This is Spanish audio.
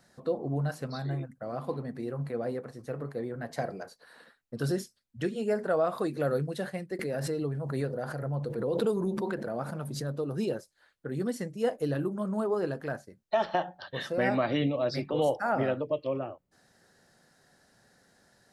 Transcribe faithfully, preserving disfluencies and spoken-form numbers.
Hubo una semana en Sí. el trabajo que me pidieron que vaya a presenciar porque había unas charlas. Entonces, yo llegué al trabajo y claro, hay mucha gente que hace lo mismo que yo, trabaja remoto, pero otro grupo que trabaja en la oficina todos los días. Pero yo me sentía el alumno nuevo de la clase. O Me sea, imagino, así me como costaba. mirando para todos lados.